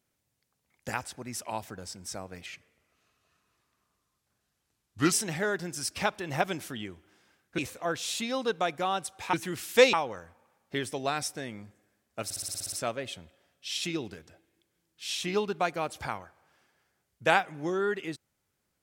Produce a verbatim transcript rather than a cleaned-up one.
That's what he's offered us in salvation. This inheritance is kept in heaven for you. Faith are shielded by God's power through faith. Power. Here's the last thing of salvation. Shielded. Shielded by God's power. That word is